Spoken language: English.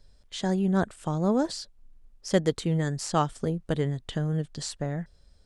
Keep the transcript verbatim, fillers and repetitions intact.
"Shall you not follow us?" said the two nuns softly, but in a tone of despair.